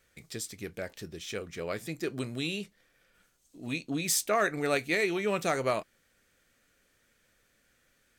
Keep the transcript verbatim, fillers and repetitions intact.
just to get back to the show, Joe, I think that when we we we start and we're like, hey, what do you want to talk about?